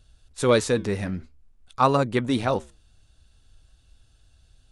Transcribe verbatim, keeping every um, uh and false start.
So I said to him, Allah give thee health.